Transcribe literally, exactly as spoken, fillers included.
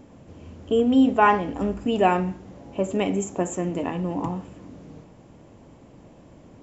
Amy Van and Ng Quee Lam has met this person that I know of